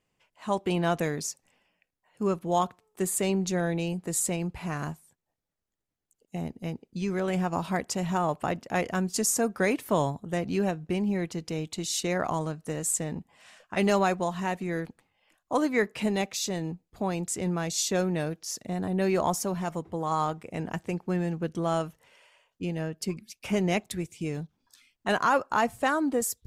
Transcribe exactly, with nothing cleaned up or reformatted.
helping others who have walked the same journey, the same path. And and you really have a heart to help. I, I, I'm just so grateful that you have been here today to share all of this. And I know I will have your all of your connection points in my show notes. And I know you also have a blog, and I think women would love, you know, to connect with you. And I, I found this